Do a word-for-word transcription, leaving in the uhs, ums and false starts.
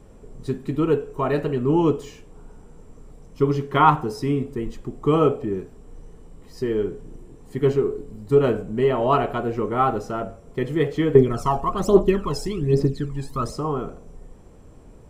que dura quarenta minutos. Jogo de carta, assim, tem tipo Cup, que você fica, dura meia hora cada jogada, sabe? Que é divertido, é engraçado. Pra passar o tempo assim, nesse tipo de situação, é,